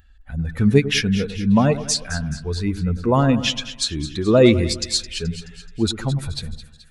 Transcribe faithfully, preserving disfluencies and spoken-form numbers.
and the conviction that he might and was even obliged to delay his decision was comforting.